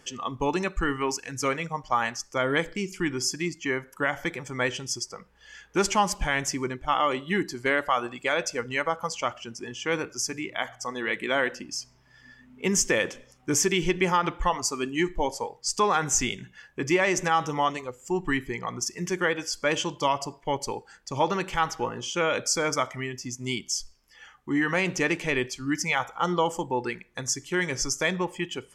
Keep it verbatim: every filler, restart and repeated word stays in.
on building approvals and zoning compliance directly through the city's geographic information system. This transparency would empower you to verify the legality of nearby constructions and ensure that the city acts on irregularities. Instead, the city hid behind a promise of a new portal, still unseen. The D A is now demanding a full briefing on this integrated spatial data portal to hold them accountable and ensure it serves our community's needs. We remain dedicated to rooting out unlawful building and securing a sustainable future